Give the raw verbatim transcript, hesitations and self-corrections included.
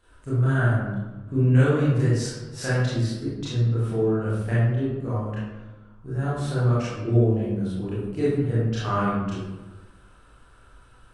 The man who, knowing this, sent his victim before an offended God without so much warning as would have given him time to